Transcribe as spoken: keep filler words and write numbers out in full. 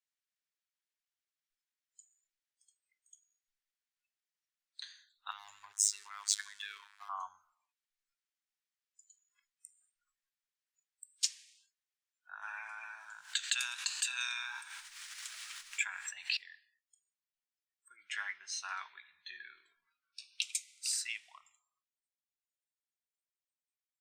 Um, let's see, what else can we do? Um, uh, da, da, da, da. I'm trying to think here. If we can drag this out, we can do C one.